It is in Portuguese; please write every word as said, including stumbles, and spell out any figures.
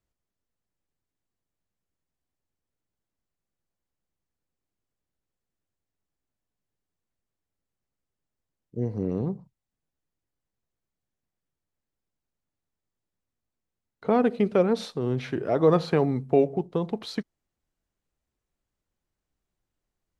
Uhum. Cara, que interessante. Agora, assim, é um pouco tanto psicológico